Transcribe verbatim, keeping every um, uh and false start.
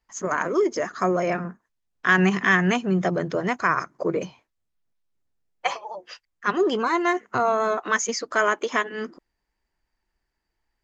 Selalu aja kalau yang aneh-aneh minta bantuannya ke aku deh. Eh, kamu gimana? Eh, masih suka latihan